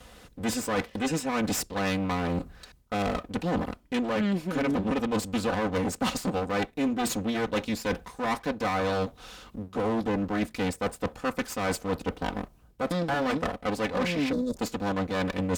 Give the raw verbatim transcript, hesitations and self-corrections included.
this is like, this is how I'm displaying my uh, diploma in like mm-hmm. kind of one of the most bizarre ways possible, right? In this weird, like you said, crocodile golden briefcase that's the perfect size for the diploma. That's, mm-hmm. I like that. I was like, oh, she should put this diploma again in this